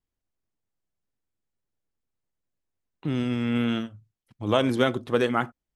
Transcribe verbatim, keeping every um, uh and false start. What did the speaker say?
امم والله بالنسبه لي كنت بادئ معاك